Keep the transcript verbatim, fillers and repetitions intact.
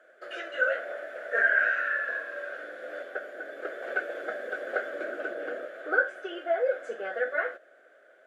Look, Stephen, together breakfast.